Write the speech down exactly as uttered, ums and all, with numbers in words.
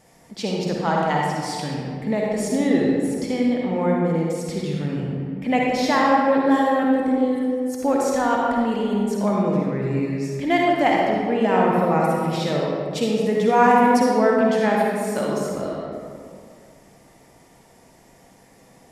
Change the podcast stream. Connect the snooze. Ten more minutes to dream. Connect the shower, lather up with the news, sports talk, comedians, or movie reviews. Connect with that three-hour philosophy show. Change the drive into work and traffic so slow.